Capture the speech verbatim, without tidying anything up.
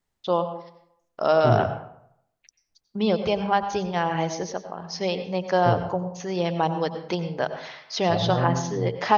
说嗯呃没有电话进啊，还是什么，所以那个嗯工资也蛮稳定的。虽然说他是哦看